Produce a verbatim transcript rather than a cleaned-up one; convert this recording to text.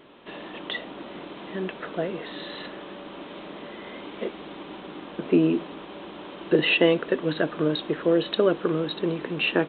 and place. It, the, the shank that was uppermost before is still uppermost, and you can check